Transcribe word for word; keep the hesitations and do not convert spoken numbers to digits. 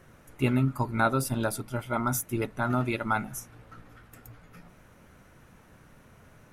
Tienen cognados en las otras ramas tibetano-birmanas.